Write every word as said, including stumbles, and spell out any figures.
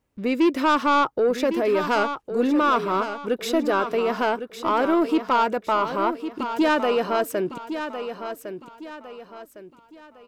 विविधाः ओषधयः, गुल्माः, वृक्षजातयः, आरोहिपादपाः इत्यादयः सन्ति।